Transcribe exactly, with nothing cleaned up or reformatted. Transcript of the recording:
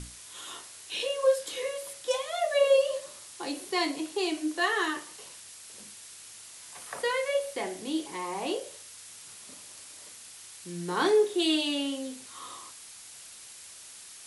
He was too scary. I sent him back. So they sent me a monkey.